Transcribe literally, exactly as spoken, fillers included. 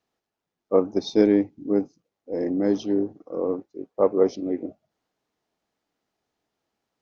of the city, with a measure of the population leaving.